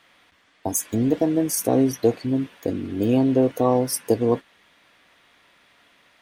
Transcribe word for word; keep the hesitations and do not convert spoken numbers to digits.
As independent studies document, the Neanderthals developed